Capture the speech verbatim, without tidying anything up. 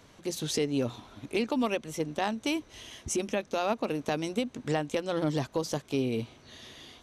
¿Qué sucedió? Él como representante siempre actuaba correctamente, planteándonos las cosas que,